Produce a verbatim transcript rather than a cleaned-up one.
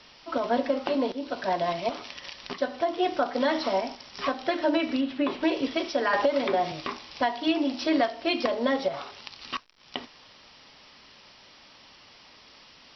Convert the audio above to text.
Cover करके नहीं पकाना है। जब तक ये पकना चाहे तब तक हमें बीच बीच में इसे चलाते रहना है ताकि ये नीचे लग के जल ना जाए।